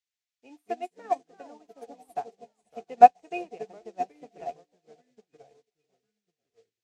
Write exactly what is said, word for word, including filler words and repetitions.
Ni'n symud mewn gyda nhw wythnos nesaf. Dyma'r cyfeiriad ar gyfer llyfrau.